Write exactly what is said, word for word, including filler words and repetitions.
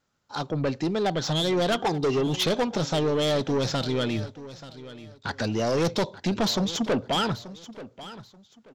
a convertirme en la persona que yo era cuando yo luché contra Sabio Vega y tuve esa rivalidad. Hasta el día de hoy estos tipos son super panas.